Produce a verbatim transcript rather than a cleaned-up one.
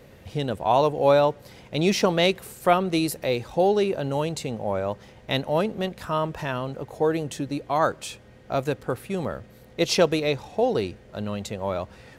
hin of olive oil, and you shall make from these a holy anointing oil, an ointment compound according to the art of the perfumer. It shall be a holy anointing oil.